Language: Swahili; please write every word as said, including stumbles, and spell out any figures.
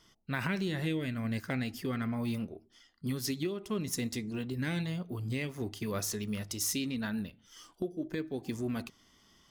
Na hali ya hewa inaonekana ikiwa na mawingu. Nyuzi joto ni sentigredi nane, unyevu ukiwa asilimia tisini na nne, huku upepo ukivuma